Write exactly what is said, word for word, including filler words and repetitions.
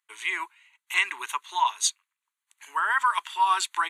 view, and with applause. Wherever applause breaks